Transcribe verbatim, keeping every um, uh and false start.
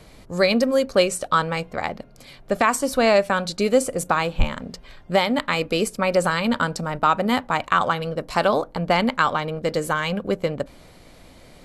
randomly placed on my thread. The fastest way I found to do this is by hand. Then I based my design onto my bobbinet by outlining the petal and then outlining the design within the